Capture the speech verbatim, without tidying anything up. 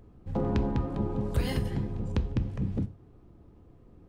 Grip.